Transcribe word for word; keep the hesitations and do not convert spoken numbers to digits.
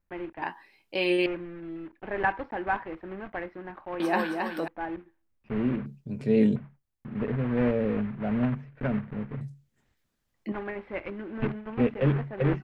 América. Eh, Relatos Salvajes, a mí me parece una joya, joya, joya. total. Sí, increíble. De, de, de Damián Cifrón, creo que. No me sé, no, no, no me Eh, sé, nunca él, él sabía.